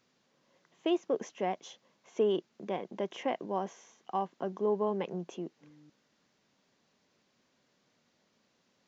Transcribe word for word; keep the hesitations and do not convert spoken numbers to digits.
Facebook's stretch said that the threat was of A global magnitude